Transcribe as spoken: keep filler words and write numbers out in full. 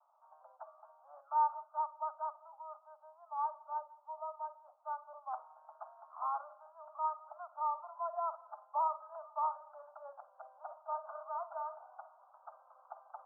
Nağızak basaklı görsedeyin ayıp olamay ıslandırmay. Harıcının kansını saldırmayak. Bazının bağ ileri gelin. Saygıda